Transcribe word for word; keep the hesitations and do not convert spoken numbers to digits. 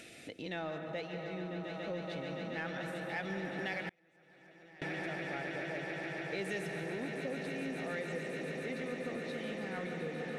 you know, that you do coaching. Now, I'm, I'm not going to talk about it, but is this group coaching or is it individual coaching? How are you doing that?